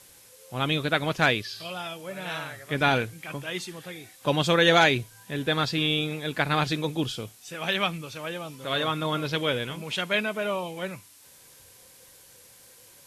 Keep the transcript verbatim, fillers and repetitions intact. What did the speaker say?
Hola amigos, ¿qué tal? ¿Cómo estáis? Hola, buena. ¿Qué, ¿Qué tal? Encantadísimo estar aquí. ¿Cómo sobrelleváis el tema sin el carnaval sin concurso? Se va llevando, se va llevando. Se va llevando cuando se puede, ¿no? Mucha pena, pero bueno.